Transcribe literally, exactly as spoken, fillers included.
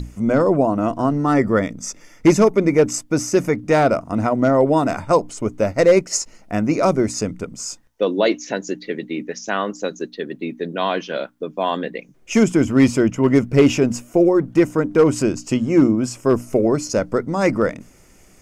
marijuana on migraines. He's hoping to get specific data on how marijuana helps with the headaches and the other symptoms. The light sensitivity, the sound sensitivity, the nausea, the vomiting. Schuster's research will give patients four different doses to use for four separate migraines.